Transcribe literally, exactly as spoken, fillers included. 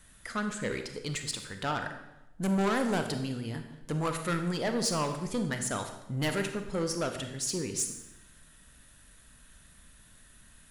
contrary to the interest of her daughter. The more I loved Amelia, the more firmly I resolved within myself never to propose love to her seriously.